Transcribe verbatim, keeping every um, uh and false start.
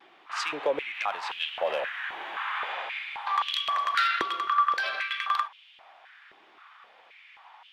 Cinco militares en el poder.